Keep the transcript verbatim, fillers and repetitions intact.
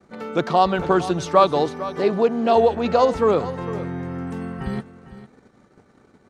the common person struggles, they wouldn't know what we go through.